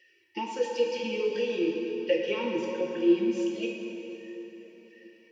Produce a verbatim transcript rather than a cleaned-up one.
Das ist die Theorie, der Kern des Problems liegt